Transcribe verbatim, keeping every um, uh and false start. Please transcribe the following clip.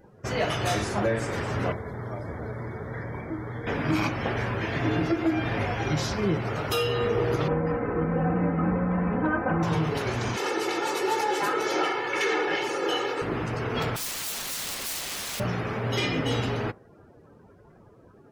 是有的。也是。